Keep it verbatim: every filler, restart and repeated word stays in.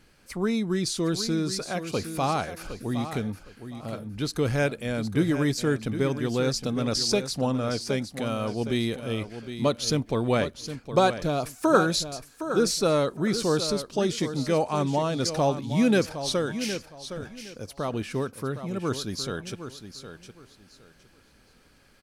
Three resources, Three resources, actually five, actually where, five you can, where you can uh, just go ahead and do your research and build your list, and then a sixth one I think uh, will be a much simpler way. But uh, first, this uh, resource, this place you can go online is called UnivSearch. That's probably short for University Search.